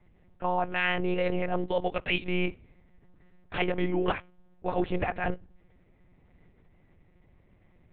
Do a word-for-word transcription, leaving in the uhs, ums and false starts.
ก่อนหน้านี้เองทำตัวปกติดีใครจะไม่รู้ล่ะว่าเขาชนะกัน